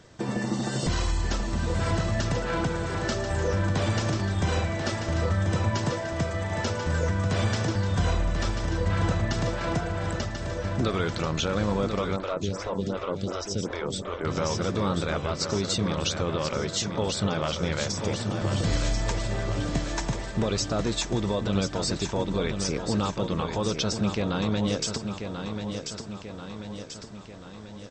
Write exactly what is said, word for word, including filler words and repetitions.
Dobro jutro vam želim, ovo je program Radio Slobodna Evropa za Srbiju. U studiju u Beogradu Andreja Backović i Miloš Teodorović. Ovo su najvažnije vesti. Boris Tadić u dvodnevnoj poseti Podgorici. U napadu na hodočasnike najmanje